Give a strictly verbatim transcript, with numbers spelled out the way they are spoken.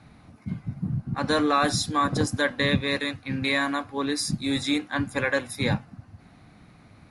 Other large marches that day were in Indianapolis, Eugene, and Philadelphia.